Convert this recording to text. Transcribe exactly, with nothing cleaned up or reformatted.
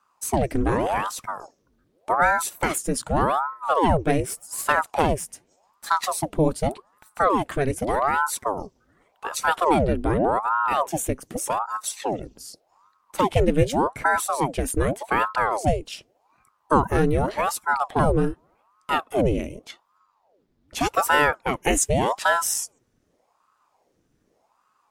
Silicon Valley High School, the world's fastest growing video-based, self-paced, teacher-supported, fully accredited online school that's recommended by more than ninety-six percent of students. Take individual courses at just ninety-five dollars each, or earn your high school diploma at any age. Check us out at S V H S.